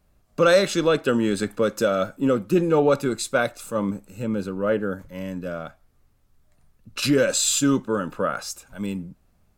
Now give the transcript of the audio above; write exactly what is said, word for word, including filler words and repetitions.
But I actually liked their music, but, uh, you know, didn't know what to expect from him as a writer, and uh, just super impressed. I mean,